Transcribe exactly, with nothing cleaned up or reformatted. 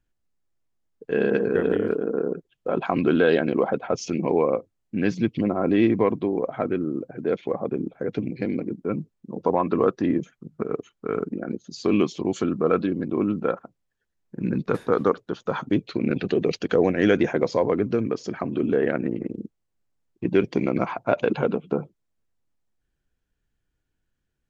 جميل. آه، فالحمد لله يعني الواحد حس ان هو نزلت من عليه برضو احد الاهداف واحد الحاجات المهمه جدا. وطبعا دلوقتي في في يعني في ظل ظروف البلد من دول ده، ان انت تقدر تفتح بيت وان انت تقدر تكون عيله دي حاجه صعبه جدا، بس الحمد لله يعني قدرت ان انا احقق الهدف ده.